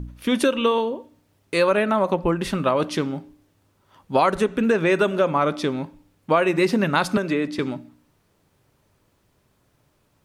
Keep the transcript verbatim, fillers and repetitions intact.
ఫ్యూచర్లో ఎవరైనా ఒక పొలిటీషియన్ రావచ్చేమో, వాడు చెప్పిందే వేదంగా మారొచ్చేమో, వాడి దేశాన్ని నాశనం చేయొచ్చేమో.